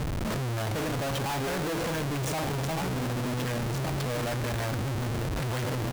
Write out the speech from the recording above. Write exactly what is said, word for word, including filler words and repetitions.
Taking a bunch of, I heard there's going to be something, something in the future, like that.